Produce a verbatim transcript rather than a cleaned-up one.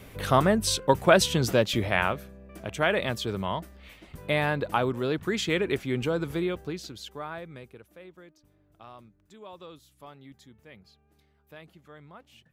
comments or questions that you have. I try to answer them all. And I would really appreciate it. If you enjoy the video, please subscribe, make it a favorite, um, do all those fun YouTube things. Thank you very much.